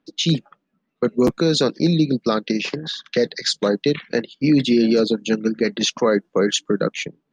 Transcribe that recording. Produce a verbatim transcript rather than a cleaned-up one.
The cheap, but workers on illegal plantations get exploited and huge areas of jungle get destroyed for its production.